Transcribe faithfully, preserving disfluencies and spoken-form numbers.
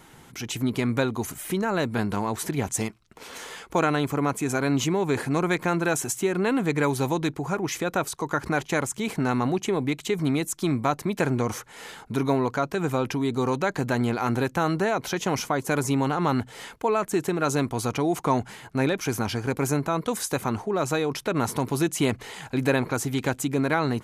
Przeciwnikiem Belgów w finale będą Austriacy. Pora na informacje z aren zimowych. Norweg Andreas Stjernen wygrał zawody Pucharu Świata w skokach narciarskich na mamucim obiekcie w niemieckim Bad Mitterndorf. Drugą lokatę wywalczył jego rodak Daniel Andre Tande, a trzecią Szwajcar Simon Ammann. Polacy tym razem poza czołówką. Najlepszy z naszych reprezentantów, Stefan Hula, zajął czternastą pozycję. Liderem klasyfikacji generalnej